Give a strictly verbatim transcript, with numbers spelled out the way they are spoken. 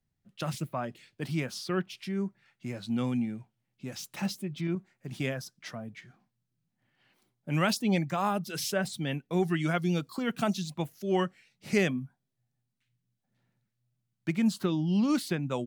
justified, that he has searched you, he has known you, he has tested you, and he has tried you. And resting in God's assessment over you, having a clear conscience before him, begins to loosen the